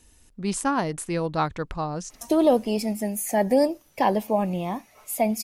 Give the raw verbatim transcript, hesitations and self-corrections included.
Besides, the old doctor paused. Two locations in Southern California, Central